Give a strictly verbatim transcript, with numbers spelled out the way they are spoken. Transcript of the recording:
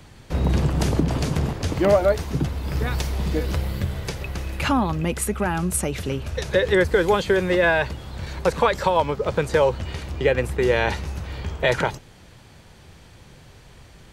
You all right, mate? Yeah. Good. Khan makes the ground safely. It, it was good. Once you're in the air, I was quite calm up until you get into the uh, aircraft.